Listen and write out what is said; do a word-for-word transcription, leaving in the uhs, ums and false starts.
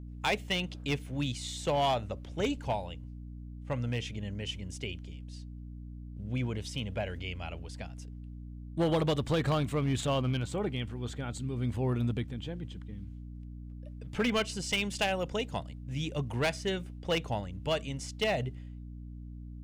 I think if we saw the play calling from the Michigan and Michigan State games, we would have seen a better game out of Wisconsin. Well, what about the play calling from you saw in the Minnesota game for Wisconsin moving forward in the Big Ten Championship game? Pretty much the same style of play calling, the aggressive play calling, but instead